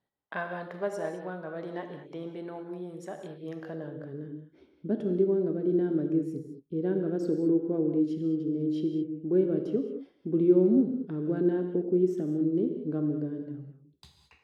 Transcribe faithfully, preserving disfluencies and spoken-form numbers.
Abantu bazaalibwa nga balina eddembe n'obuyinza ebyenkanankana. Batondebwa nga balina amagezi era nga basobola okwawula ekirungi n'ekibi. Bwe batyo buli omu agwana okuyisa munne nga muganda we.